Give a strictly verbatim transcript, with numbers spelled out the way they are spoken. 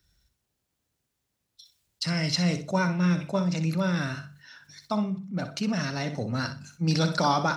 ใช่ใช่กว้างมากกว้างชนิดว่าต้องแบบที่มหาลัยผมอ่ะมีรถกอล์ฟอ่ะ